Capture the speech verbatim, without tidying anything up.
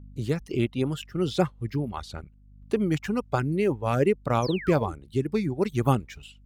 یتھ A T Ms چھنہٕ زانٛہہ ہجوم آسان تہٕ مےٚ چھنہٕ پننہ وارِ پرٛارن پیوان ییٚلہ بہٕ یور یوان چھس۔